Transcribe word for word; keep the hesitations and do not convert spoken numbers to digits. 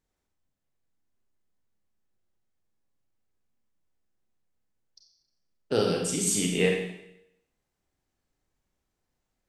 呃，几几年？